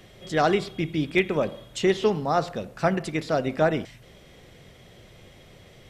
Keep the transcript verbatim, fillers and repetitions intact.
चालीस PP kit व छह सौ मास्क खंड चिकित्सा अधिकारी